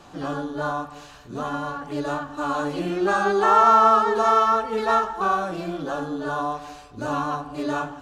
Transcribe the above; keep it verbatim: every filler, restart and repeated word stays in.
La la, la ilaha illallah, la ilaha illallah, la ilaha